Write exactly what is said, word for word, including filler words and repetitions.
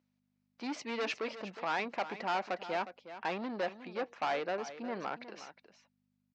Dies widerspricht dem freien Kapitalverkehr, einem der vier Pfeiler des Binnenmarktes.